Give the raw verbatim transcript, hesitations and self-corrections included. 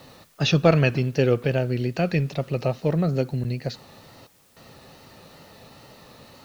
Això permet interoperabilitat entre plataformes de comunicació.